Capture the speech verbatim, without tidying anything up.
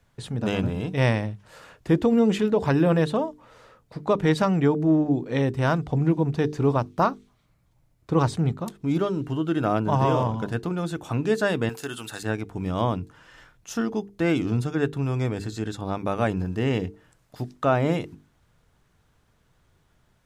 했습니다. 네네. 예. 대통령실도 관련해서 국가 배상 여부에 대한 법률 검토에 들어갔다? 들어갔습니까? 뭐 이런 보도들이 나왔는데요. 아. 그러니까 대통령실 관계자의 멘트를 좀 자세하게 보면 출국 때 윤석열 대통령의 메시지를 전한 바가 있는데 국가의